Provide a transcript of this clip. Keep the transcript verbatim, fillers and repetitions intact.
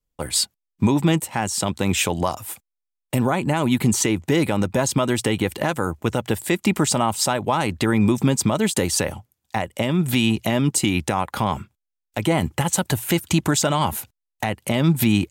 Movement has something she'll love. And right now you can save big on the best Mother's Day gift ever with up to fifty percent off site-wide during Movement's Mother's Day sale at M V M T dot com. Again, that's up to fifty percent off at M V